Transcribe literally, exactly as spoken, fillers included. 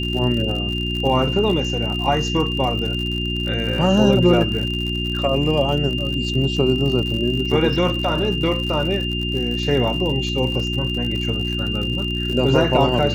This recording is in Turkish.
Tamam ya. O haritada mesela Iceworld vardı. Ee, ha, o da güzeldi. Karlı var aynen. İsmini söyledin zaten. Benim de çok böyle dört tane dört tane e, şey vardı. Onun işte ortasından falan geçiyordum kenarlarından. Özellikle arkadaş